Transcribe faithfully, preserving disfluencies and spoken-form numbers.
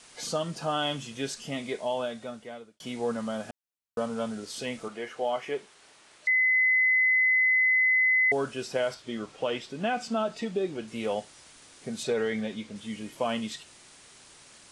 sometimes you just can't get all that gunk out of the keyboard no matter how you run it under the sink or dishwash it. The board just has to be replaced, and that's not too big of a deal considering that you can usually find these